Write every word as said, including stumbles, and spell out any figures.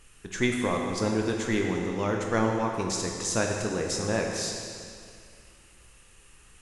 The tree frog was under the tree when the large brown walking stick decided to lay some eggs.